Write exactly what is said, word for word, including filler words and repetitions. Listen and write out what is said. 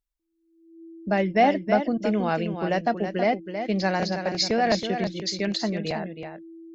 Vallverd va continuar vinculat a Poblet fins a la desaparició de les jurisdiccions senyorials.